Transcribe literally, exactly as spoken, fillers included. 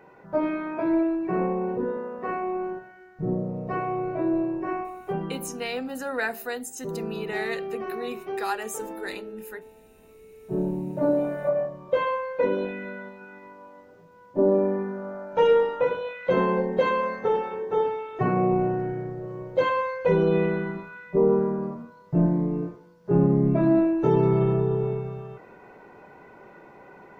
Its name is a reference to Demeter, the Greek goddess of grain and fertility.